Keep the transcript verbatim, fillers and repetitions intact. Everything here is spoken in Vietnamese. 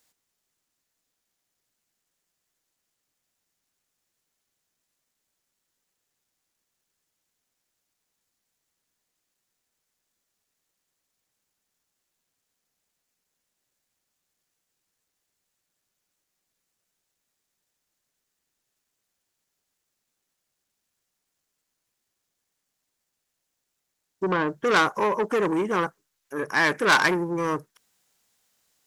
Nhưng mà tức là ô ô kê, đồng ý rằng là ờ, à, tức là anh, ơ